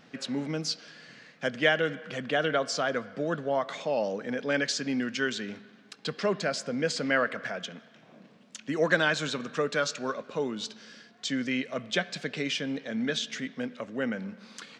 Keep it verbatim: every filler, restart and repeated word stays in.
Its movements had gathered, had gathered outside of Boardwalk Hall in Atlantic City, New Jersey, to protest the Miss America pageant. The organizers of the protest were opposed to the objectification and mistreatment of women